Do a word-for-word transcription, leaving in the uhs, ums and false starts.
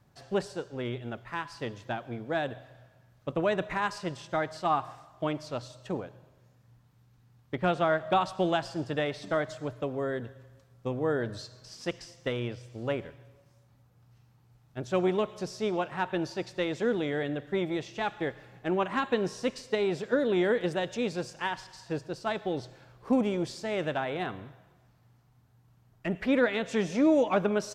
explicitly in the passage that we read, but the way the passage starts off points us to it. Because our gospel lesson today starts with the word, the words, six days later. And so we look to see what happened six days earlier in the previous chapter. And what happens six days earlier is that Jesus asks his disciples, "Who do you say that I am?" And Peter answers, "You are the Messiah."